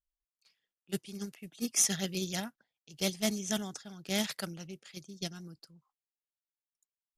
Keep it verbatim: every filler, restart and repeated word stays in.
L'opinion publique se réveilla et galvanisa l'entrée en guerre comme l'avait prédit Yamamoto.